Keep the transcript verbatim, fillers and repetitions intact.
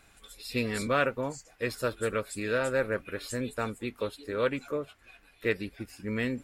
Sin embargo, estas velocidades representan picos teóricos que difícilmente